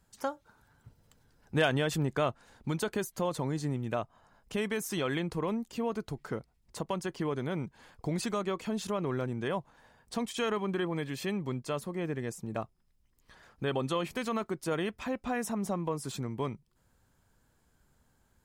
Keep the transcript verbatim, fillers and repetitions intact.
네, 안녕하십니까. 문자캐스터 정의진입니다. 케이비에스 열린 토론 키워드 토크. 첫 번째 키워드는 공시가격 현실화 논란인데요. 청취자 여러분들이 보내주신 문자 소개해드리겠습니다. 네, 먼저 휴대전화 끝자리 팔팔삼삼 번 쓰시는 분.